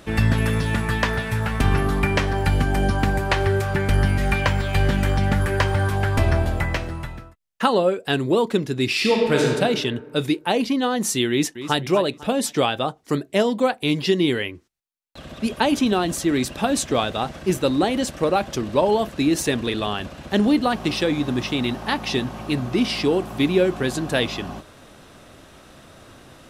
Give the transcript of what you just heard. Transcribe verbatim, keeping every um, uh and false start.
Hello and welcome to this short presentation of the eighty-nine series hydraulic post driver from Elgra Engineering. The eighty-nine series post driver is the latest product to roll off the assembly line, and we'd like to show you the machine in action in this short video presentation.